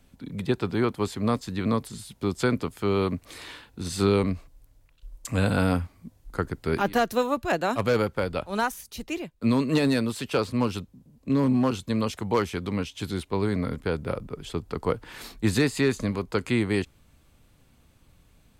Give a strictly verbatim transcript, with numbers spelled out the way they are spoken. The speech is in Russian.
где-то дает восемнадцать-девятнадцать процентов с... Как это? От, от ВВП, да? А ВВП, да. У нас четыре? Ну, не-не, ну сейчас может, ну, может немножко больше, я думаю, что четыре с половиной, пять, да, да, что-то такое. И здесь есть вот такие вещи.